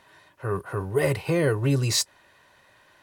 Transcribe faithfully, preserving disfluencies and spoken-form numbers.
her her red hair really...